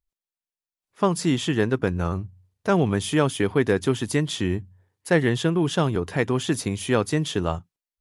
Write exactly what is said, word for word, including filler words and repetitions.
放弃是人的本能，但我们需要学会的就是坚持。在人生路上有太多事情需要坚持了。